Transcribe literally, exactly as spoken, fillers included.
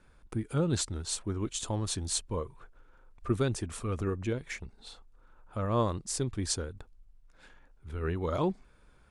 The earnestness with which Thomasin spoke prevented further objections. Her aunt simply said, "Very well.